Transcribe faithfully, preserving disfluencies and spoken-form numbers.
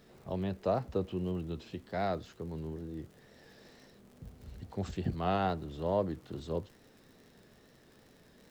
aumentar tanto o número de notificados como o número de, de confirmados, óbitos, óbitos.